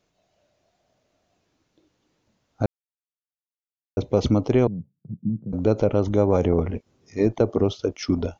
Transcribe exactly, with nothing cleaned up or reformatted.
посмотрел, мы когда-то разговаривали. Это просто чудо.